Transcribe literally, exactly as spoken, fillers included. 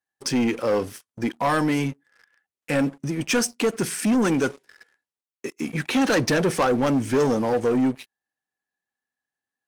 of the Army, and you just get the feeling that you can't identify one villain, although you